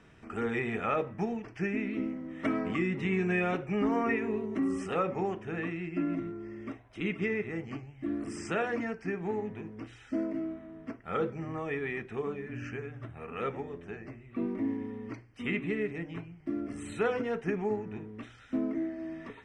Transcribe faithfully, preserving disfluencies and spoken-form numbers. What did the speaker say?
Обуты едины одною заботой, теперь они заняты будут одною и той же работой. Теперь они заняты будут